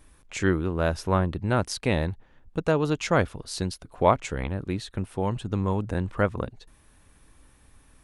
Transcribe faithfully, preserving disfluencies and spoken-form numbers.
True, the last line did not scan, but that was a trifle, since the quatrain at least conformed to the mode then prevalent.